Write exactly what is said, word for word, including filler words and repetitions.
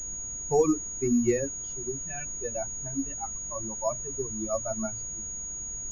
پل سینگر شروع کرد به رفتن به اقصانقاط دنیا و مسکو